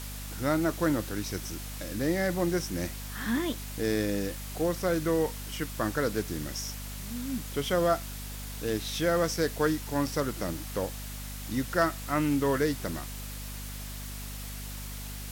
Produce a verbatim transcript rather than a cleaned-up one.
不安な恋のトリセツ、恋愛本ですね。はい、えー、高裁堂出版から出ています。うん、著者は、えー、幸せ恋コンサルタントゆか&レイタマ